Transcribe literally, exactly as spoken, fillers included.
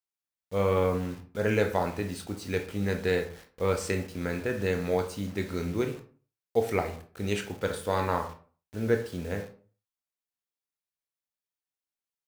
uh, relevante, discuțiile pline de uh, sentimente, de emoții, de gânduri, offline, când ești cu persoana lângă tine,